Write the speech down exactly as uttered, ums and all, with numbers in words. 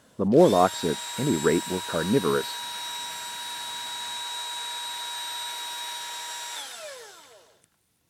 The Morlocks, at any rate, were carnivorous.